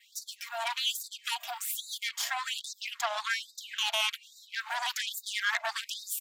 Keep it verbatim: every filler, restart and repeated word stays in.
communities, they can see that truly each dollar is united, you know, really does count, it really does